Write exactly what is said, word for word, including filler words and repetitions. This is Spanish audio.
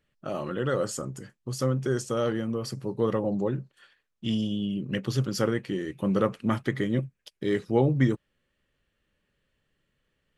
Ah, me alegra bastante. Justamente estaba viendo hace poco Dragon Ball y me puse a pensar de que cuando era más pequeño eh, jugaba un videojuego